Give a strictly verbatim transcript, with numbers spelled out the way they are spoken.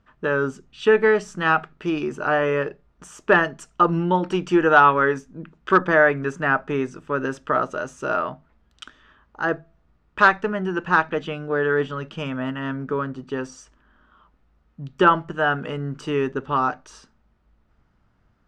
Those sugar snap peas. I spent a multitude of hours preparing the snap peas for this process, so I packed them into the packaging where it originally came in, and I'm going to just dump them into the pot.